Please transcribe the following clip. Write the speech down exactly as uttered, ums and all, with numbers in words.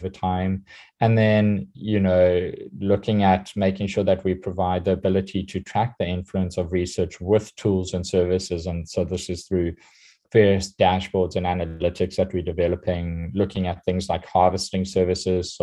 over time. And then, you know, looking at making sure that we provide the ability to track the influence of research with tools and services. And so this is through various dashboards and analytics that we're developing, looking at things like harvesting services.